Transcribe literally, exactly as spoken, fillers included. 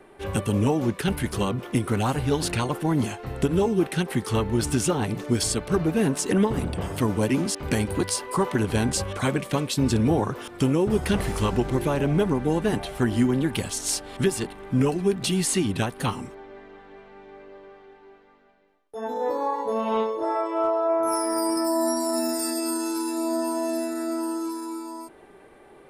at the Knollwood Country Club in Granada Hills, California. The Knollwood Country Club was designed with superb events in mind. For weddings, banquets, corporate events, private functions, and more, the Knollwood Country Club will provide a memorable event for you and your guests. Visit knollwood g c dot com.